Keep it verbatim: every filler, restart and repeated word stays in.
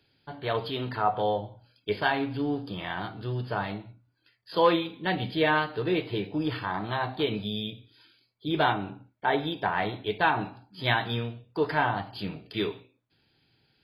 调整骹步，会使愈行愈在。所以咱伫遮就要提几项啊建议，希望台语台会当正样搁较上桥。